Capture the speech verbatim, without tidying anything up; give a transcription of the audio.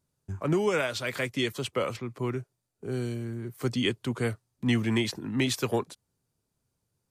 Ja. Og nu er der altså ikke rigtig efterspørgsel på det, øh, fordi at du kan nive det meste rundt.